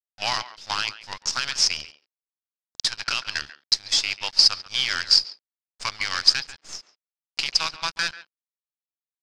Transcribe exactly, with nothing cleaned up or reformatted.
are applying for clemency to the governor to shave off some years from your sentence. Can you talk about that?